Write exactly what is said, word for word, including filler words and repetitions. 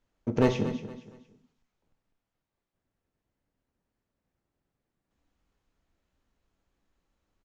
el precio.